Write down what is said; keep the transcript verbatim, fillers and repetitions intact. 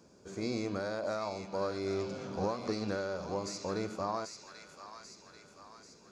فيما أعطيت وقنا واصرف عنه